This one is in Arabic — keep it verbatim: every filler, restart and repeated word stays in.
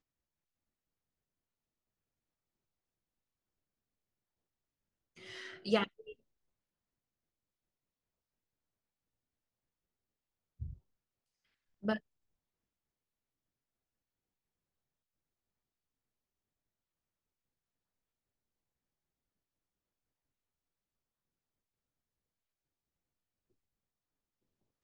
يعني ب...